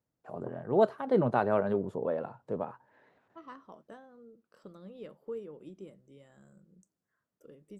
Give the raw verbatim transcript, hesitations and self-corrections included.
条的人，如果他这种大条人就无所谓了，对吧？他还好，但可能也会有一点点，对，毕